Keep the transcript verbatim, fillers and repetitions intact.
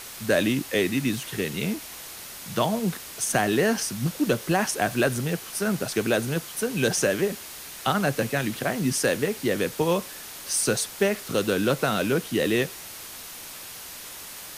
d'aller aider les Ukrainiens. Donc, ça laisse beaucoup de place à Vladimir Poutine, parce que Vladimir Poutine le savait. En attaquant l'Ukraine, il savait qu'il n'y avait pas ce spectre de l'OTAN-là qui allait